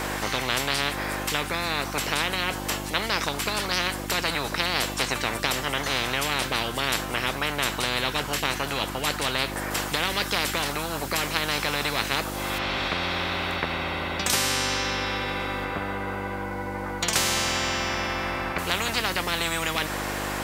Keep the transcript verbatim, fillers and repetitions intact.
ตรงนั้นนะฮะแล้วก็สุดท้ายนะครับน้ำหนักของกล้องนะฮะก็จะอยู่แค่เจ็ดสิบสองกรัมเท่านั้นเองเรียกว่าเบามากนะครับไม่หนักเลยแล้วก็พกพาสะดวกเพราะว่าตัวเล็กเดี๋ยวเรามาแกะกล่องดูอุปกรณ์ภายในกันเลยดีกว่าครับและรุ่นที่เราจะมารีวิวในวัน